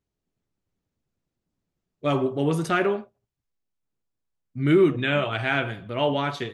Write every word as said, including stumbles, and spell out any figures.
Well, what was the title? Mood? No, I haven't, but I'll watch it.